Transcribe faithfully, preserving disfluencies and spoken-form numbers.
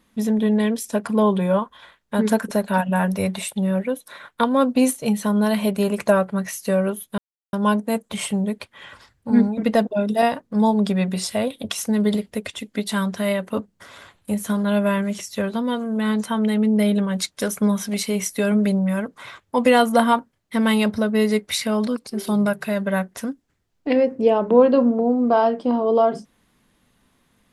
Bizim düğünlerimiz takılı oluyor. Yani Hı. takı takarlar diye düşünüyoruz. Ama biz insanlara hediyelik dağıtmak istiyoruz. E, Magnet düşündük. Hı. Hmm, Bir de böyle mum gibi bir şey. İkisini birlikte küçük bir çantaya yapıp insanlara vermek istiyoruz. Ama yani tam da emin değilim açıkçası. Nasıl bir şey istiyorum bilmiyorum. O biraz daha hemen yapılabilecek bir şey olduğu için son dakikaya bıraktım. Evet ya, bu arada mum belki havalar